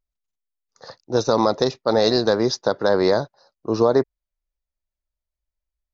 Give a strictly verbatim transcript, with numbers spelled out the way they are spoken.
Des del mateix panell de vista prèvia, l'usuari